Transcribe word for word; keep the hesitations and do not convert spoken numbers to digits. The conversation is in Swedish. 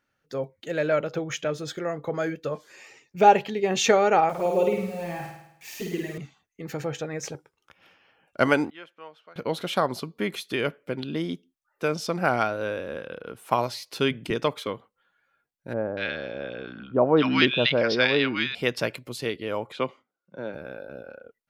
och, eller lördag, torsdag, och så skulle de komma ut och verkligen köra. Vad var din feeling inför första nedsläpp? Ja, men just med Oskarshamn så byggs det upp en liten sån här eh, falsk trygghet också. Eh, jag var ju, jag var ju lika säker, jag var ju helt säker på seger jag också. Eh,